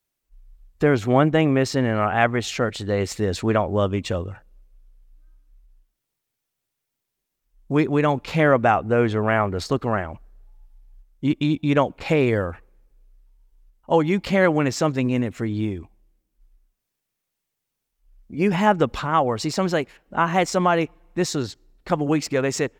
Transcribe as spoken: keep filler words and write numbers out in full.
There's one thing missing in our average church today. It's this: we don't love each other. We we don't care about those around us. Look around. You, you, you don't care. Oh, you care when it's something in it for you. You have the power. See, somebody's like, I had somebody, this was a couple of weeks ago, they said,